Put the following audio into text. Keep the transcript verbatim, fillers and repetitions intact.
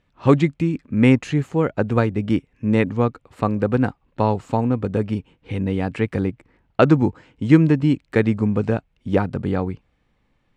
ꯍꯧꯖꯤꯛꯇꯤ May three four ꯑꯗ꯭ꯋꯥꯏꯗꯒꯤ network ꯐꯪꯗꯕꯅ ꯄꯥꯎ ꯐꯥꯎꯅꯕꯗꯒꯤ ꯍꯦꯟꯅ ꯌꯥꯗ꯭ꯔꯦ ꯀꯂꯤꯛ꯫ ꯑꯗꯨꯕꯨ ꯌꯨꯝꯗꯗꯤ ꯀꯔꯤꯒꯨꯝꯕꯗ ꯌꯥꯗꯕ ꯌꯥꯎꯏ꯫